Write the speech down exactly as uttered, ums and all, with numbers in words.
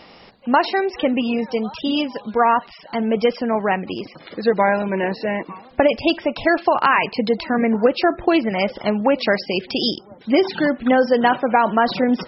Mushrooms can be used in teas, broths, and medicinal remedies. These are bioluminescent. But it takes a careful eye to determine which are poisonous and which are safe to eat. This group knows enough about mushrooms